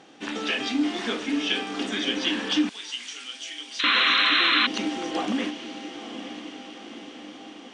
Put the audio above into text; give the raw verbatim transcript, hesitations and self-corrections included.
崭新福特 Fusion 自选性智慧型纯轮驱动系统，近乎完美。